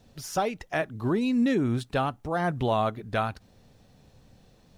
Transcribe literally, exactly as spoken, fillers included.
site at green news dot brad blog dot com.